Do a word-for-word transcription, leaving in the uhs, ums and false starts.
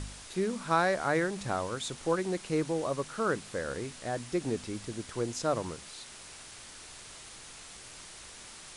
Two high iron towers supporting the cable of a current ferry add dignity to the twin settlements.